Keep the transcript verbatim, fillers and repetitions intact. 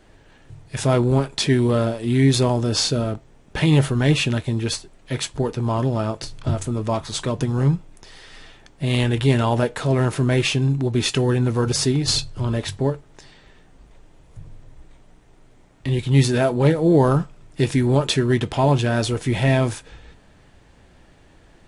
if I want to uh, use all this uh, paint information, I can just export the model out uh, from the voxel sculpting room. And again, all that color information will be stored in the vertices on export. And you can use it that way, or if you want to retopologize, or if you have